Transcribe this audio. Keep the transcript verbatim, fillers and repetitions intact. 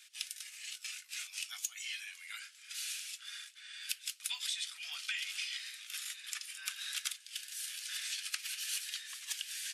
That way, there we go. The box is quite big. Uh,